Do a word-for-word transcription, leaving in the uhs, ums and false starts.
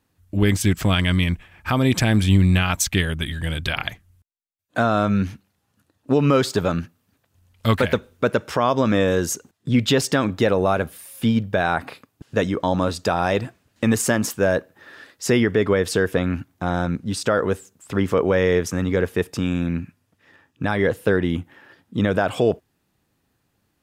wingsuit flying, I mean, how many times are you not scared that you're going to die? Um, well, most of them. Okay. But the, but the problem is you just don't get a lot of feedback that you almost died, in the sense that, say you're big wave surfing, um, you start with three foot waves and then you go to fifteen. Now you're at thirty. You know, that whole